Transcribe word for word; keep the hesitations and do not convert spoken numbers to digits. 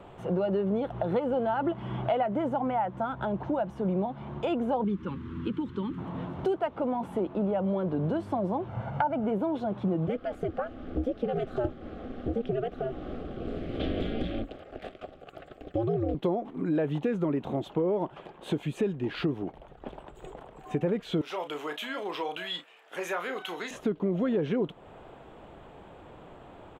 doit devenir raisonnable. Elle a désormais atteint un coût absolument exorbitant. Et pourtant, tout a commencé il y a moins de deux cents ans avec des engins qui ne dépassaient pas dix kilomètres heure. dix kilomètres heure. Pendant longtemps, la vitesse dans les transports, ce fut celle des chevaux. C'est avec ce genre de voiture, aujourd'hui réservée aux touristes, qu'on voyageait au